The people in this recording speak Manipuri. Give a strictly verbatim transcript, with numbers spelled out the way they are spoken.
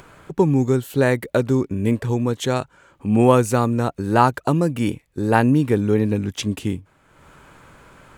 ꯑꯇꯣꯞꯄ ꯃꯨꯘꯜ ꯐ꯭ꯂꯦꯒ ꯑꯗꯨ ꯅꯤꯡꯊꯧꯃꯆꯥ ꯃꯨꯑꯥꯖꯖꯝꯅ ꯂꯥꯈ ꯑꯃꯒꯤ ꯂꯥꯟꯃꯤꯒ ꯂꯣꯏꯅꯅ ꯂꯨꯆꯤꯡꯈꯤ꯫